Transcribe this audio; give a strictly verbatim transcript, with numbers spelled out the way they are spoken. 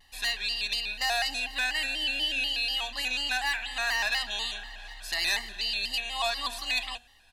سبيل الله فلن يضل أعمالهم سيهديهم ويصلح